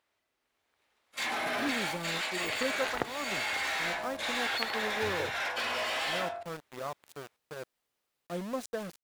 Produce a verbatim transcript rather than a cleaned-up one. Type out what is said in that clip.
Please, Alice, will you take up an army, and that I cannot conquer the world? Now turned to the officer and said, I must ask